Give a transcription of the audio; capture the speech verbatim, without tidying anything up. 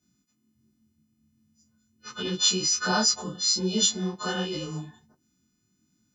включи сказку снежную королеву.